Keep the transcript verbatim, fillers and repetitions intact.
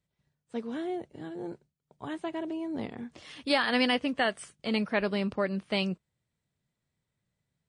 It's like, why, why has that got to be in there? Yeah, and I mean, I think that's an incredibly important thing.